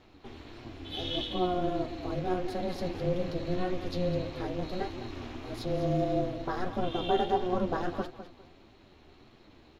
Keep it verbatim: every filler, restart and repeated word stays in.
कहवा अनुसार से दुई तीन दिन किसी खाई ना से बाहर कर डब्बाटा मोर बाहर कर